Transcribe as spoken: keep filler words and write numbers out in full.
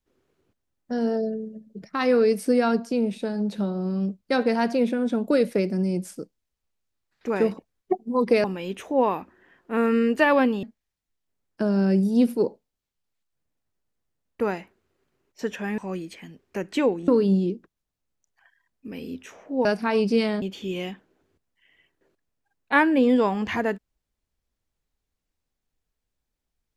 呃，他有一次要晋升成，要给他晋升成贵妃的那一次，就对，然后给哦，没错。嗯，再问你，呃衣服对，是纯侯以前的旧衣，寿衣，没错。了他一件，一题，安陵容她的